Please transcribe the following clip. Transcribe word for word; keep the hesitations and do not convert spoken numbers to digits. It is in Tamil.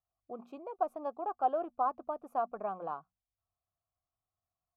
உன் சின்ன பசங்க கூட கலோரி பார்த்து பார்த்து சாப்பிட்றாங்களா?